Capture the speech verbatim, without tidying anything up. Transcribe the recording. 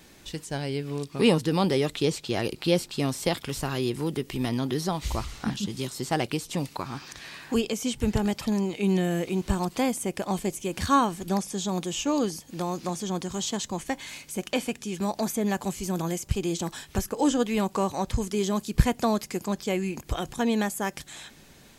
de Sarajevo, quoi. Oui, on se demande d'ailleurs qui est-ce qui, a, qui, est-ce qui encercle Sarajevo depuis maintenant deux ans, quoi. Hein, je veux dire, c'est ça la question, quoi. Hein. Oui, et si je peux me permettre une, une, une parenthèse, c'est qu'en fait, ce qui est grave dans ce genre de choses, dans, dans ce genre de recherche qu'on fait, c'est qu'effectivement, on sème la confusion dans l'esprit des gens. Parce qu'aujourd'hui encore, on trouve des gens qui prétendent que quand il y a eu un premier massacre,